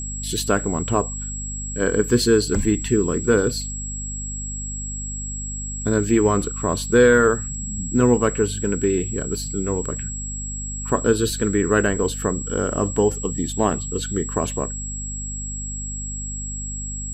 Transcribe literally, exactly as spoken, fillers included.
Let's just stack them on top. Uh, if this is a V two like this, and then V one's across there, normal vectors is going to be, yeah, this is the normal vector. It's just going to be right angles from uh, of both of these lines. That's going to be a cross product.